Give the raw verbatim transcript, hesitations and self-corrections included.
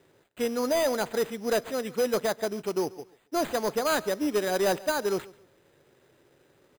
che non è una prefigurazione di quello che è accaduto dopo. Noi siamo chiamati a vivere la realtà dello